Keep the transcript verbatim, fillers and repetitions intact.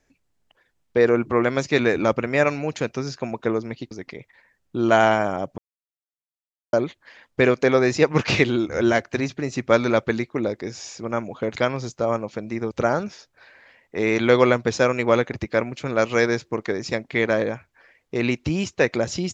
pero el problema es que le- la premiaron mucho, entonces como que los mexicanos de que la... Pero te lo decía porque el- la actriz principal de la película, que es una mujer, canos estaban ofendidos trans. Eh, luego la empezaron igual a criticar mucho en las redes porque decían que era elitista y clasista.